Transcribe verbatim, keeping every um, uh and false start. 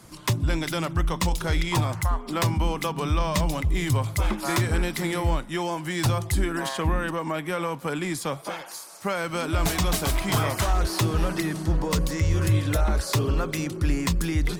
Longer than a brick of cocaine. Lambo double R, I want either. Get you anything you want, you want Visa. Too rich to worry about my girl or police. Private lamb, we got tequila. My fuck so, no they put body, you relax so. No be play, play, do